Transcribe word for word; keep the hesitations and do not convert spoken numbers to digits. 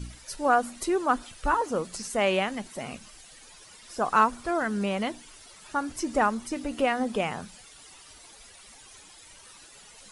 'Twas too much puzzled to say anything. So after a minute Humpty Dumpty began again.